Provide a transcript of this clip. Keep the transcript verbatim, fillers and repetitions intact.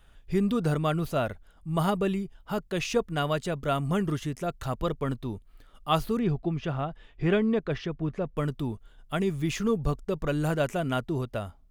हिंदू धर्मानुसार, महाबली हा कश्यप नावाच्या ब्राह्मण ऋषीचा खापरपणतू, आसुरी हुकुमशहा हिरण्यकश्यपूचा पणतू आणि विष्णू भक्त प्रल्हादाचा नातू होता.